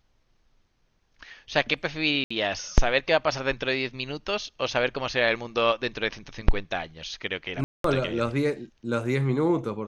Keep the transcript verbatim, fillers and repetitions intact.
O sea, ¿qué preferirías? ¿Saber qué va a pasar dentro de diez minutos o saber cómo será el mundo dentro de ciento cincuenta años? Creo que era No, lo- que los viene. diez los diez minutos,